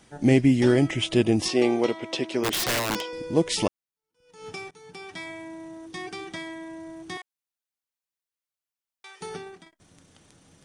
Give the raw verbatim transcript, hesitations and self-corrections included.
Maybe you're interested in seeing what a particular sound looks like.